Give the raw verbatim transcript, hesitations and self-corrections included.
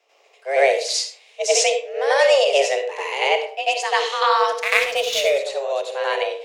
Grace, you see, money isn't bad, it's the hard attitude towards money.